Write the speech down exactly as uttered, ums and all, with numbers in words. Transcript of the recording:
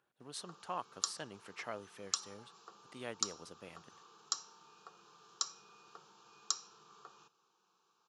There was some talk of sending for Charlie Fairstairs, but the idea was abandoned.